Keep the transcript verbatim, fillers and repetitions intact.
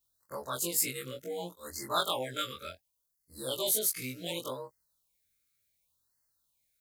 टोकाची सिनेमा पळोवंक अजिबात आवडना म्हाका येदोसो स्क्रीन मोरो तो